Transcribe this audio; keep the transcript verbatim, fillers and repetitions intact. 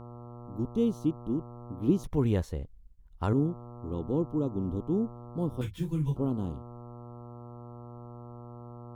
গোটেই ছিটটোত গ্ৰীজ পৰি আছে আৰু ৰবৰ পোৰা গোন্ধটো মই সহ্য কৰিব পৰা নাই।